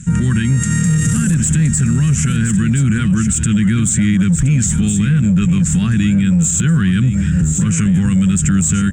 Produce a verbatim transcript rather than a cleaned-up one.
Reporting, United States and Russia have renewed efforts to negotiate a peaceful end to the fighting in Syria. Russian Foreign Minister Sergei